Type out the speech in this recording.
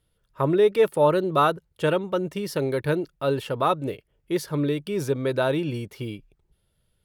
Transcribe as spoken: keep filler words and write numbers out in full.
हमले के फ़ौरन बाद, चरमपंथी संगठन अल शबाब ने, इस हमले की ज़िम्मेदारी ली थी.